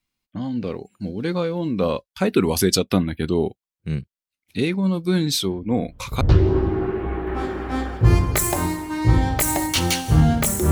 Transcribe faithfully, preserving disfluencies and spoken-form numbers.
なんだろう。もう俺が読んだ、タイトル忘れちゃったんだけど、うん、英語の文章の書か、